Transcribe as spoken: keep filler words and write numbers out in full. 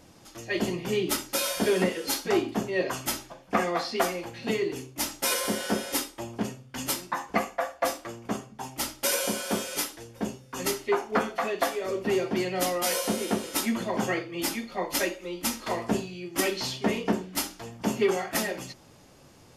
taking heed, doing it at speed, yeah. Now I see it clearly. And if it weren't for G O D, I'd be an R I P. You can't break me, you can't fake me, you can't erase me. Here I am.